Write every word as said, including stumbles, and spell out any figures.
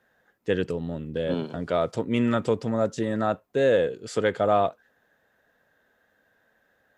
てると思うんで、うん、なんかとみんなと友達になってそれから